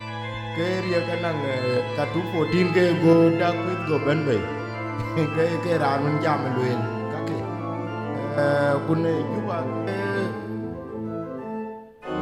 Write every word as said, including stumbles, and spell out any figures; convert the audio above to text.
Keria kanang katu fourteen ke go dak with go ben bay. Ke ke ranun jam luel. Kake. Eh kunne juba